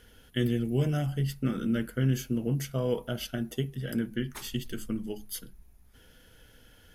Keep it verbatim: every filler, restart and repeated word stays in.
In den Ruhrnachrichten und in der Kölnischen Rundschau erscheint täglich eine Bildgeschichte von Wurzel.